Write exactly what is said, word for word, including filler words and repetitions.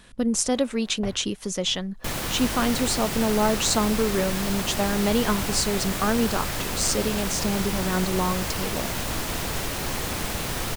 But instead of reaching the chief physician, she finds herself in a large somber room in which there are many officers and army doctors sitting and standing around a long table.